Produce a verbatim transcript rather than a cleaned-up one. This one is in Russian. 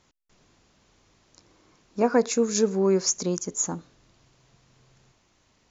я хочу вживую встретиться